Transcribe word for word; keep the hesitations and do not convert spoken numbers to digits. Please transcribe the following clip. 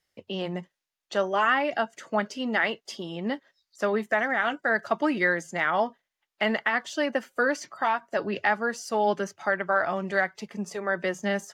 in July of twenty nineteen. So we've been around for a couple years now. And actually the first crop that we ever sold as part of our own direct-to-consumer business